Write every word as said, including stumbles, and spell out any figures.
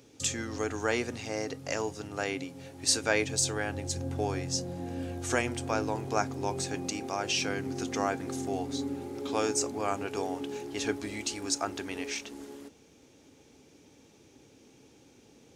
too rode a raven-haired elven lady who surveyed her surroundings with poise. Framed by long black locks, her deep eyes shone with a driving force. Her clothes were unadorned, yet her beauty was undiminished.